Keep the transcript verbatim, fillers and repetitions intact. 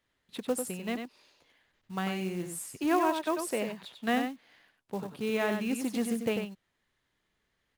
Tipo assim, né? Mas, e eu acho que é o certo, né? Porque ali se desentende